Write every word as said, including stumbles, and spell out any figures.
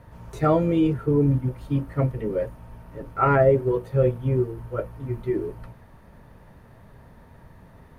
Tell me whom you keep company with, and I will tell you what you do.